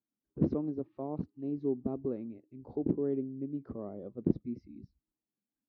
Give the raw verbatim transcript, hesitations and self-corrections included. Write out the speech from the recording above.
The song is a fast, nasal babbling incorporating mimicry of other species.